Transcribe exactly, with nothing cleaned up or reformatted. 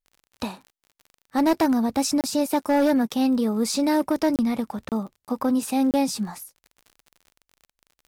って、あなたが私の新作を読む権利を失うことになることをここに宣言します。